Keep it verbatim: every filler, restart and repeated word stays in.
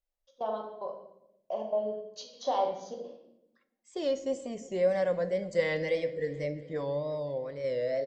Si chiamano eh, circensi. Sì, sì, sì, sì, è una roba del genere. Io, per esempio, le,